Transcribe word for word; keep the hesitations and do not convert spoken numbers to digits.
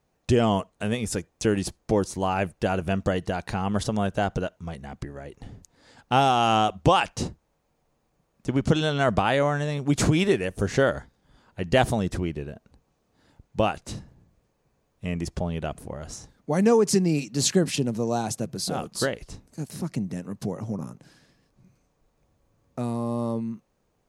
don't. I think it's like dirty sports live dot eventbrite dot com or something like that, but that might not be right. Uh, but did we put it in our bio or anything? We tweeted it for sure. I definitely tweeted it. But Andy's pulling it up for us. Well, I know it's in the description of the last episode. Oh, great. Got the fucking Dent report. Hold on. Um,